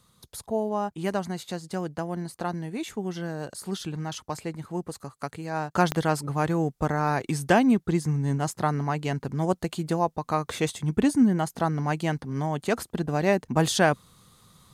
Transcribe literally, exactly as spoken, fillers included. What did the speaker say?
Пскова. Я должна сейчас сделать довольно странную вещь. Вы уже слышали в наших последних выпусках, как я каждый раз говорю про издания, признанные иностранным агентом. Но вот такие дела пока, к счастью, не признаны иностранным агентом, но текст предваряет большая